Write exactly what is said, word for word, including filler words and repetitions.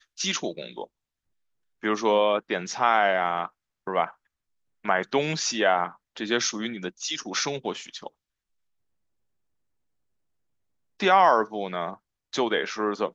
基础工作，比如说点菜啊，是吧？买东西啊，这些属于你的基础生活需求。第二步呢，就得是怎么